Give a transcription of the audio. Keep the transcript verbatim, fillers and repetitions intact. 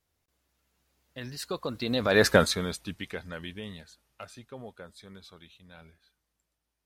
El disco contiene varias canciones típicas navideñas, así como canciones originales.